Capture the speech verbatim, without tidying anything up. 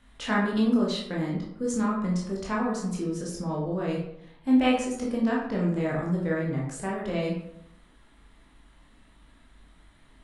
charming English friend who has not been to the tower since he was a small boy, and begs us to conduct him there on the very next Saturday.